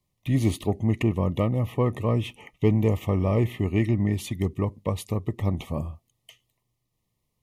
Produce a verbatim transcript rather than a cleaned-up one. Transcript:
Dieses Druckmittel war dann erfolgreich, wenn der Verleih für regelmäßige Blockbuster bekannt war.